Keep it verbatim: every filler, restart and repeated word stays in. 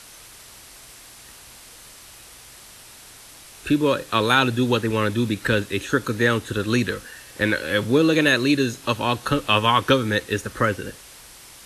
People are allowed to do what they want to do because it trickles down to the leader. And if we're looking at leaders of our of our government, is the president.